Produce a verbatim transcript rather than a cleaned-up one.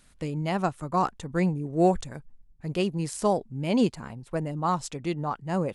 They never forgot to bring me water, and gave me salt many times when their master did not know it.